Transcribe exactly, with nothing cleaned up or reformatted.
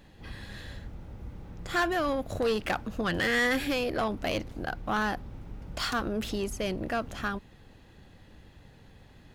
ถ้าเบลคุยกับหัวหน้าให้ลองไปแบบว่าทำพรีเซนต์กับทาง